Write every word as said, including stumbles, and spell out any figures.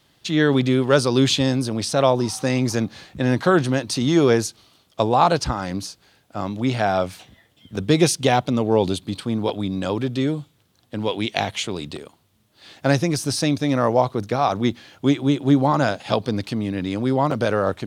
Each year we do resolutions and we set all these things. And, and an encouragement to you is a lot of times um, we have the biggest gap in the world is between what we know to do and what we actually do. And I think it's the same thing in our walk with God. We we we we want to help in the community and we want to better our community.